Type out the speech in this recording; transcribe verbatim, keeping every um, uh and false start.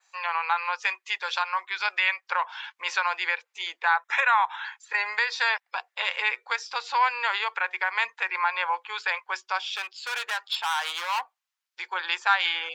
non hanno sentito, ci hanno chiuso dentro, mi sono divertita. Però se invece beh, e, e questo sogno, io praticamente rimanevo chiusa in questo ascensore di acciaio, di quelli sai